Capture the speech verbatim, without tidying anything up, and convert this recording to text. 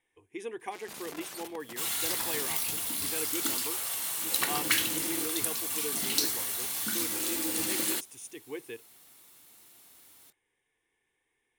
He's under contract for at least one more year, then a player option. He's had a good number. Um, he's been really helpful for their team regardless. So it, it, it makes sense to stick with it.